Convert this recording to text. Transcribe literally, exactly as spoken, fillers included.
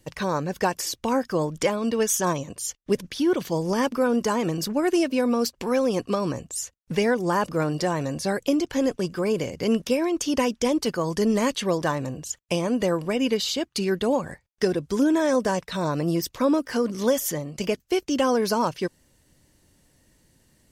dot com have got sparkle down to a science with beautiful lab-grown diamonds worthy of your most brilliant moments. Their lab-grown diamonds are independently graded and guaranteed identical to natural diamonds, and they're ready to ship to your door. Go to Blue Nile dot com and use promo code LISTEN to get fifty dollars off your